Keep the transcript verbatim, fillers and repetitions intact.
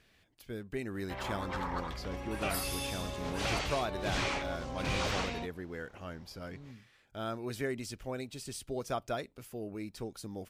It's been a really challenging morning. So if you're going through a challenging morning, because prior to that, uh, my team vomited everywhere at home. So mm. um, it was very disappointing. Just a sports update before we talk some more